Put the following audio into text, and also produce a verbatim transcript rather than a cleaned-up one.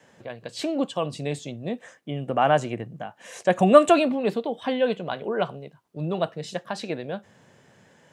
그러니까 친구처럼 지낼 수 있는 인연도 많아지게 된다. 자, 건강적인 부분에서도 활력이 좀 많이 올라갑니다. 운동 같은 거 시작하시게 되면